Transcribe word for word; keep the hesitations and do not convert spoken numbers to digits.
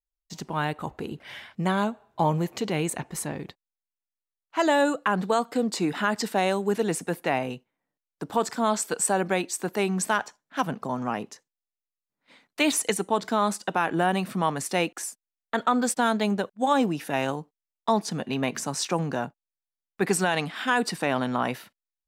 to buy a copy. Now, on with today's episode. Hello and welcome to How to Fail with Elizabeth Day, the podcast that celebrates the things that haven't gone right. This is a podcast about learning from our mistakes and understanding that why we fail ultimately makes us stronger. Because learning how to fail in life